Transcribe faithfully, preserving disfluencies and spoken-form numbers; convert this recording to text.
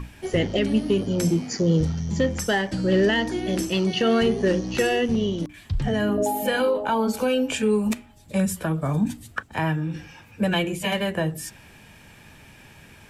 and everything in between. Sit back, relax, and enjoy the journey. Hello. So I was going through Instagram, um, then I decided that